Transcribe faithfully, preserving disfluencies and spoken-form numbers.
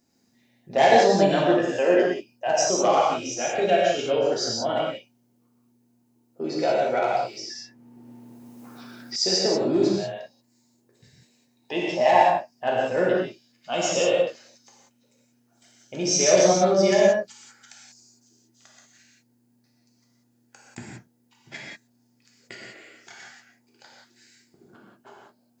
That is only number thirty. That's the Rockies. That could actually go for some money. Who's got the Rockies? Sister Luzman. Big cat out of thirty. Nice hit. Any sales on those yet?